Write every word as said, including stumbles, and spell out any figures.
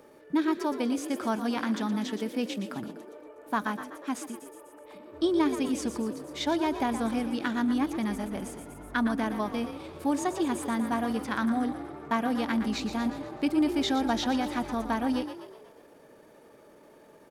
نه حتی به لیست کارهای انجام نشده فکر می‌کنید. فقط هستید. این لحظه‌ای سکوت شاید در ظاهر بی اهمیت به نظر برسه، اما در واقع فرصتی هستند برای تأمل، برای اندیشیدن بدون فشار و شاید حتی برای